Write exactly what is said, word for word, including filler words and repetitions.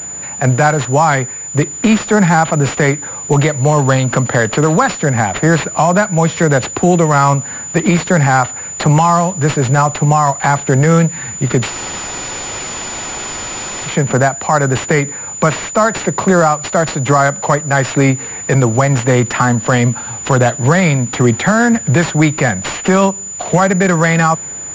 And that is why the eastern half of the state will get more rain compared to the western half. Here's all that moisture that's pooled around the eastern half. Tomorrow, this is now tomorrow afternoon, you could for that part of the state, but starts to clear out, starts to dry up quite nicely in the Wednesday time frame for that rain to return this weekend. Still quite a bit of rain out.